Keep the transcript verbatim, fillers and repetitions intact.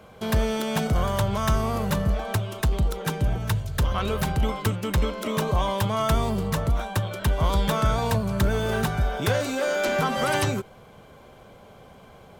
On my own. I know if you do, do, do, do, do on my own. On my own. Yeah, yeah, yeah. I'm praying.